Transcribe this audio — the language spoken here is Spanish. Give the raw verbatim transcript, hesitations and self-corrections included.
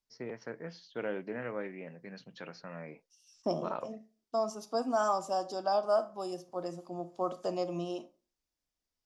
Sí, es, es verdad, el dinero va y viene, tienes mucha razón ahí. Sí, Wow. entonces pues nada, o sea, yo la verdad voy es por eso, como por tener mi,